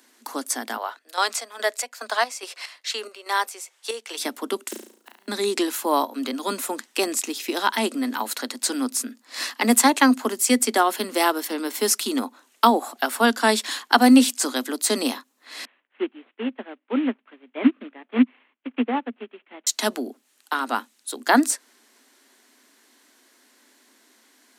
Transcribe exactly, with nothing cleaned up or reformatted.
kurzer Dauer. neunzehnhundertsechsunddreißig schieben die Nazis jeglicher Produkt einen Riegel vor, um den Rundfunk gänzlich für ihre eigenen Auftritte zu nutzen. Eine Zeit lang produziert sie daraufhin Werbefilme fürs Kino. Auch erfolgreich, aber nicht so revolutionär. Für die spätere Bundespräsidentengattin ist die Werbetätigkeit tabu. Aber so ganz